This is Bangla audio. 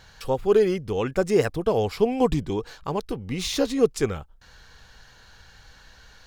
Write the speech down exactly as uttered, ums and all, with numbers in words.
সফরের এই দলটা যে এতটা অসংগঠিত আমার তো বিশ্বাসই হচ্ছে না!